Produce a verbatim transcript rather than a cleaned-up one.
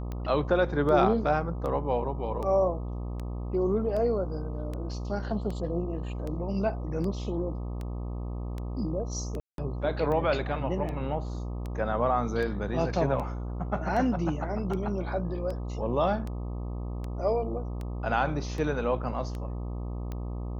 او ثلاث رباع، يقولوا فاهم انت، ربع وربع وربع. اه يقولوا لي ايوه ده اسمها خمسة وسبعين قرش، اقول لهم لا ده نص وربع بس. فاكر الربع اللي كان مفروم من النص كان عباره عن زي البريزه آه كده. عندي عندي منه لحد دلوقتي والله. اه والله انا عندي الشيلن اللي هو كان اصفر.